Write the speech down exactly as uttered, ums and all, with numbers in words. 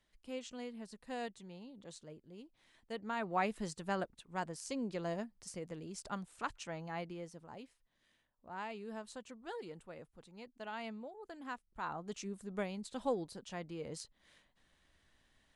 Occasionally it has occurred to me, just lately, that my wife has developed rather singular, to say the least, unflattering ideas of life. Why, you have such a brilliant way of putting it that I am more than half proud that you've the brains to hold such ideas.